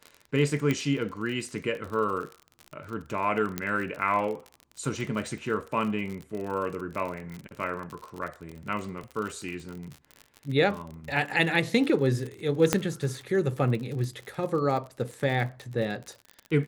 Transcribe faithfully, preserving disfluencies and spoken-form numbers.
basically she agrees to get her uh, her daughter married out so she can like secure funding for the rebellion, if I remember correctly. And that was in the first season. Yeah, um, and I think it was it wasn't just to secure the funding; it was to cover up the fact that it,